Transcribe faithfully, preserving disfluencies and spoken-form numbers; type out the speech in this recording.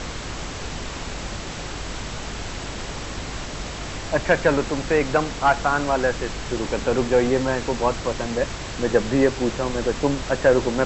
अच्छा चलो तुमसे एकदम आसान वाले से शुरू करता हूँ। रुक जाओ, ये मेरे को बहुत पसंद है। मैं जब भी ये पूछा हूँ मेरे को तुम, अच्छा रुको मैं